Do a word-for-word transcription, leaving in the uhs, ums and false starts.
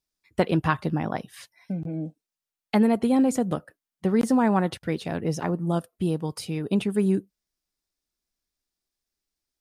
that impacted my life. Mm-hmm. And then at the end, I said, look, the reason why I wanted to reach out is I would love to be able to interview you